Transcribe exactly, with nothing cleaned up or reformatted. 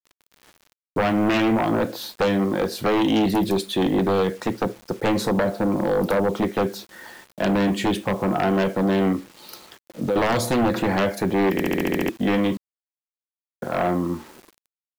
one name on it, then it's very easy just to either click the, the pencil button or double click it and then choose pop on I map. And then the last thing that you have to do, you need to um,